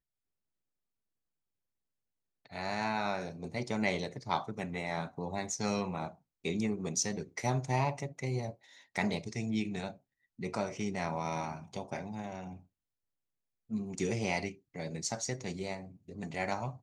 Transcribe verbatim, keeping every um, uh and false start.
À, mình thấy chỗ này là thích hợp với mình nè, vừa hoang sơ mà, kiểu như, mình sẽ được khám phá các cái, a, cảnh đẹp của thiên nhiên nữa, để coi khi nào, à, trong khoảng, a, ừm, giữa hè đi, rồi mình sắp xếp thời gian để mình ra đó.